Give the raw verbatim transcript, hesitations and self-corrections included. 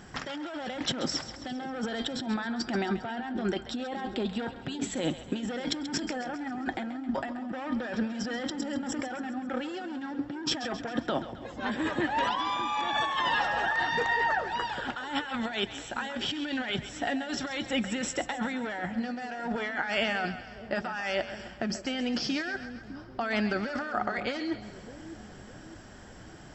Tengo derechos, tengo los derechos humanos que me amparan donde quiera que yo pise. Mis derechos no se quedaron en un, en un, en un border, mis derechos no se quedaron en un río ni en un pinche aeropuerto. I have rights, I have human rights, and those rights exist everywhere, no matter where I am. If I am standing here, or in the river, or in